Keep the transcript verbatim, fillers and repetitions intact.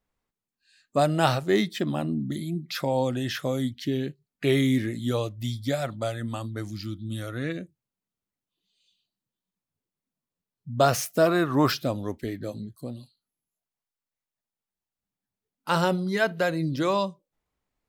و نحوهی که من به این چالش هایی که غیر یا دیگر برای من به وجود میاره بستر رشدم رو پیدا میکنم. اهمیت در اینجا